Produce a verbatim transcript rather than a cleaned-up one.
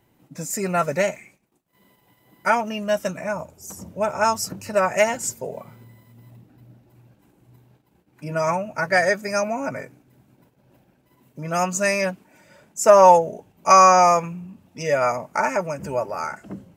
to see another day. I don't need nothing else. What else could I ask for? You know, I got everything I wanted. You know what I'm saying? So, um, yeah, I have went through a lot.